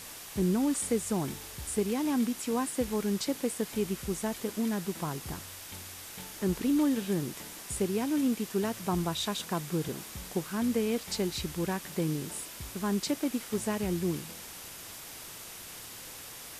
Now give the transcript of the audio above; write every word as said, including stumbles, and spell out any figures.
În noul sezon, seriale ambițioase vor începe să fie difuzate una după alta. În primul rând, serialul intitulat Bambașașca Bârâ, cu Hande Ercel și Burak Deniz, va începe difuzarea luni.